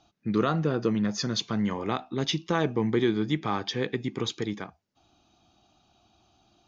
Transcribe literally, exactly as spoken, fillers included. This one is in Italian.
Durante la dominazione spagnola la città ebbe un periodo di pace e di prosperità.